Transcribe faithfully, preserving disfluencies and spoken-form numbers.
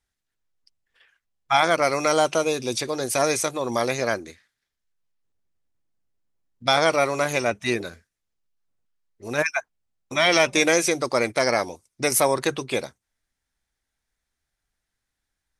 Vas a agarrar una lata de leche condensada de esas normales grandes. Vas a agarrar una gelatina. Una, gela- una gelatina de ciento cuarenta gramos, del sabor que tú quieras.